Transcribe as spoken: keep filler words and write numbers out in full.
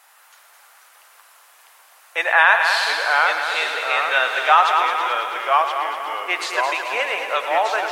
In Acts, in, Acts, in, in, in uh, the Gospel, uh, the Gospel, it's the beginning of all that